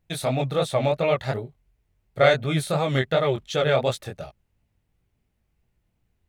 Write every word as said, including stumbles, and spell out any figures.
ସମୁଦ୍ର ସମତଳଠାରୁ ପ୍ରାୟ ଦୁଇଶହ ମିଟର ଉଚ୍ଚରେ ଅବସ୍ଥିତ ।